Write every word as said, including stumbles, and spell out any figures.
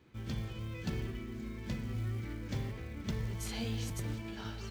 Taste of blood.